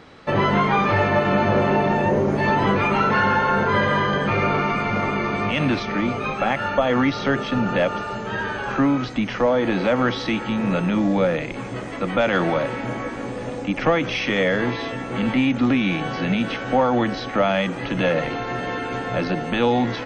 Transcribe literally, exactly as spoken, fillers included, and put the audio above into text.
Industry, backed by research in depth, proves Detroit is ever seeking the new way, the better way. Detroit shares, indeed leads, in each forward stride today as it builds